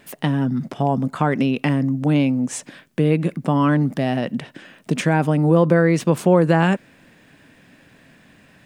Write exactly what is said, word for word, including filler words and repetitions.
Um, Paul McCartney and Wings, Big Barn Bed. The Traveling Wilburys before that.